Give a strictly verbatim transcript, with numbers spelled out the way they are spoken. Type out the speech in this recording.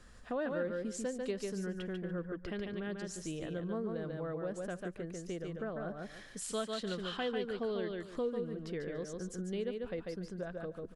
However, he sent gifts in return to her Britannic Majesty, and among them were a West African state umbrella, a selection of highly colored clothing materials, and some native pipes and tobacco for